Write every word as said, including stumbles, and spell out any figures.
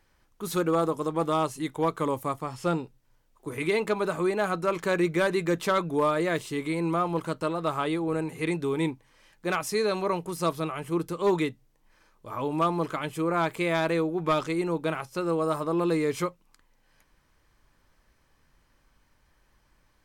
ku soo dhawaada qodobadaas iyo kuwa kale oo faahfaahsan. ku-xigeenka madaxweynaha dalka Rigathi Gachagua ayaa sheegay in maamulka talada haya uunan xirin doonin ganacsiyada muran ku saabsan canshuurta awgeed. waxa uu maamulka canshuuraha K R A ugu baaqay inuu ganacsada wada hadallo la yeesho.